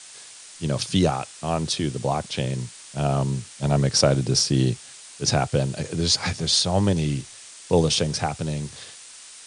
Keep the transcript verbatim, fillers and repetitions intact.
you know, fiat onto the blockchain. Um, and I'm excited to see this happen. There's, there's so many bullish things happening.